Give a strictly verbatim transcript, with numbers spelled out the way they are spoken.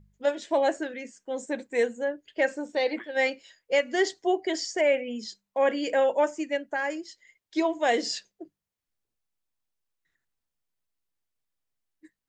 Vamos falar sobre isso com certeza, porque essa série também é das poucas séries ori- ocidentais que eu vejo.